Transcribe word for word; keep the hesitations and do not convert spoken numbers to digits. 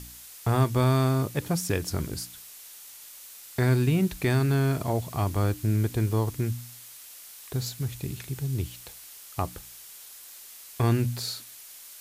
aber etwas seltsam ist. Er lehnt gerne auch Arbeiten mit den Worten »Das möchte ich lieber nicht« ab. Und